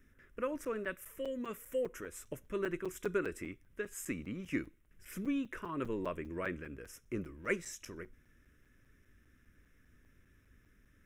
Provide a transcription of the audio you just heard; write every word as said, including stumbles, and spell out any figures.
but also in that former fortress of political stability, the C D U. Three carnival-loving Rhinelanders in the race to